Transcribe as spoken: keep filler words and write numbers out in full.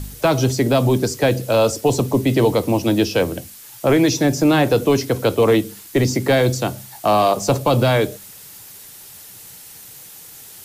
также всегда будет искать э, способ купить его как можно дешевле. Рыночная цена – это точка, в которой пересекаются, э, совпадают